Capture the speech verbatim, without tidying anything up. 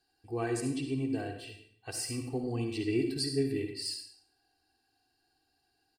iguais em dignidade, assim como em direitos e deveres.